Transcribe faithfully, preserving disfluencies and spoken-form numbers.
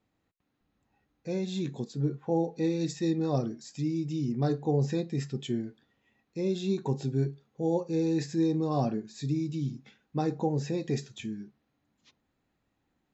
エージー 小粒 for エーエスエムアール スリーディー マイク音声テスト中。エージー 小粒 for エーエスエムアール スリーディー マイク音声テスト中。